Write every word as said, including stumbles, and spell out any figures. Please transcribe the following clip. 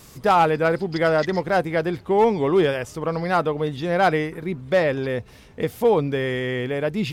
della Repubblica Democratica del Congo. Lui è soprannominato come il generale ribelle e fonde le radici